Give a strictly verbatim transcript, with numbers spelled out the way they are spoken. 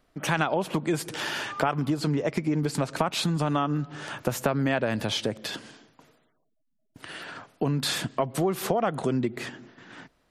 ein kleiner Ausflug ist, gerade mit Jesus um die Ecke gehen, ein bisschen was quatschen, sondern dass da mehr dahinter steckt. Und obwohl vordergründig